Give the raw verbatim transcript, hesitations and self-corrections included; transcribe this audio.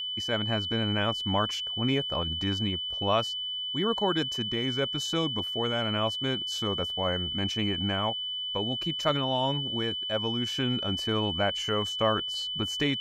seven has been announced March twentieth on Disney Plus. We recorded today's episode before that announcement, so that's why I'm mentioning it now. But we'll keep chugging along with Evolution until that show starts. But stay